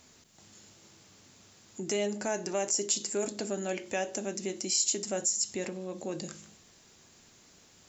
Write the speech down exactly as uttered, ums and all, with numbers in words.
днк двадцать четвертого ноль пятого две тысячи двадцать первого года